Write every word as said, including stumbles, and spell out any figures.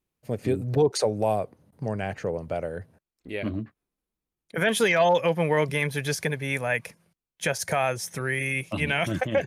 Like it mm. looks a lot more natural and better. Yeah. Mm-hmm. Eventually, all open world games are just going to be like Just Cause three. You know. yeah.